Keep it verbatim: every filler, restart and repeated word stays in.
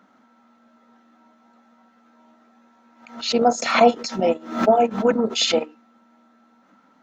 She must hate me. Why wouldn't she?